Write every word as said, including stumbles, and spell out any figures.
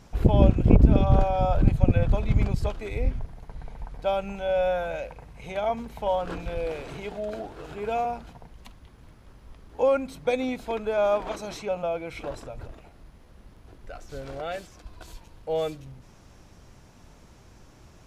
von Rita, nee, von äh, dolly Bindestrich doc punkt de, dann äh, Herm von äh, Hero Räder und Benny von der Wasserskianlage Schloss Dankern. Das wäre Nummer eins. Und